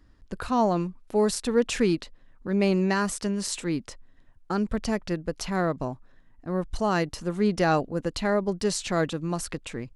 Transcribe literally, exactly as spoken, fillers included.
The column, forced to retreat, remained massed in the street, unprotected but terrible, and replied to the redoubt with a terrible discharge of musketry.